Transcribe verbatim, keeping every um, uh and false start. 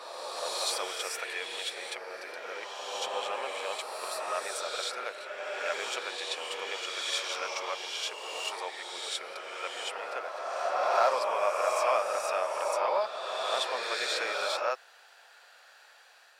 Cały czas takie myślenie ciągnięte i tak dalej. Czy możemy wziąć po prostu na mnie, zabrać te leki? Ja wiem, że będzie ciężko, wiem, że będzie się źle czuła, wiem, że się pomoże, zaopiekujmy się, to zabierz mi te leki. Ta rozmowa wracała, wracała, wracała, aż mam dwadzieścia ileś lat.